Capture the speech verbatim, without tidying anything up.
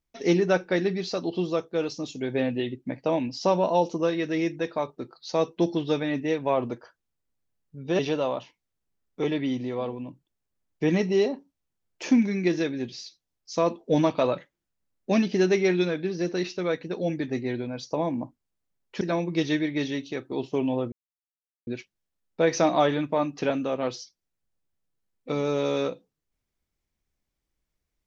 elli dakika ile bir saat otuz dakika arasında sürüyor Venedik'e gitmek, tamam mı? Sabah altıda ya da yedide kalktık. Saat dokuzda Venedik'e vardık. Ve gece de var. Öyle bir iyiliği var bunun. Venedik'e tüm gün gezebiliriz. Saat ona kadar. on ikide de geri dönebiliriz ya da işte belki de on birde geri döneriz, tamam mı? Türkiye ama bu gece bir gece iki yapıyor. O sorun olabilir. Belki sen aileni falan trende ararsın. Ee,